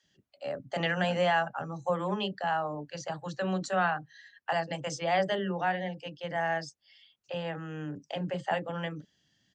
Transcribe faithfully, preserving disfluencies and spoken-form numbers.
eh, tener una idea a lo mejor única o que se ajuste mucho a, a las necesidades del lugar en el que quieras em, empezar con un emprendimiento